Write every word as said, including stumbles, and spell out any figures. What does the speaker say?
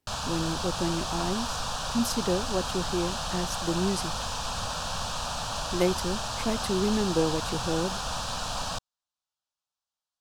When you open your eyes, consider what you hear as the music. Later, try to remember what you heard